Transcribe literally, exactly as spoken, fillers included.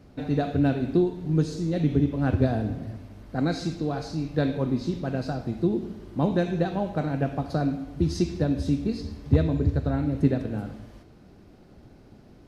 Tidak benar itu mestinya diberi penghargaan, karena situasi dan kondisi pada saat itu mau dan tidak mau karena ada paksaan fisik dan psikis dia memberi keterangan yang tidak benar.